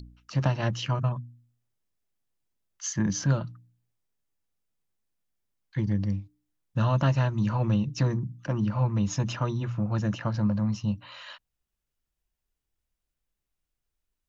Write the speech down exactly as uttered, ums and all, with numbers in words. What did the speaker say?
就大家挑到紫色，对对对。然后大家以后每就以后每次挑衣服或者挑什么东西，